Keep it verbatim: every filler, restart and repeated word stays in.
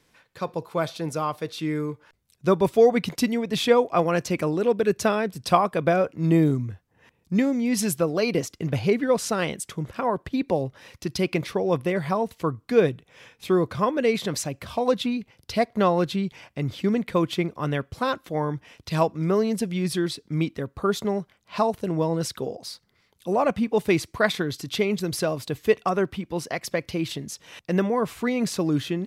couple questions off at you. Though before we continue with the show, I want to take a little bit of time to talk about Noom. Noom uses the latest in behavioral science to empower people to take control of their health for good through a combination of psychology, technology, and human coaching on their platform to help millions of users meet their personal health and wellness goals. A lot of people face pressures to change themselves to fit other people's expectations, and the more freeing solution